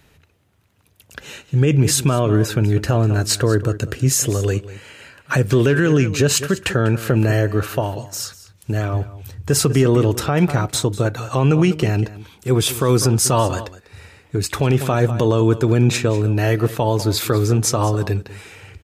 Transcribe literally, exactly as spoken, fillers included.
You made me smile, Ruth, when you were telling that story about the peace lily. I've literally just returned from Niagara Falls. Now, this will be a little time capsule, but on the weekend, it was frozen solid. It was twenty-five below with the wind chill, and Niagara Falls was frozen solid. And